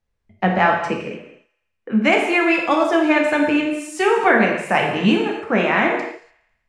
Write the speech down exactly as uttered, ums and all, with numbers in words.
about ticketing. This year, we also have something super exciting planned.